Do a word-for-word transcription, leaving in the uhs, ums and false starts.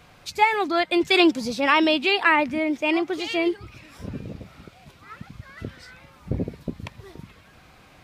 Stand will do it in sitting position. I'm A J. I did it in standing position.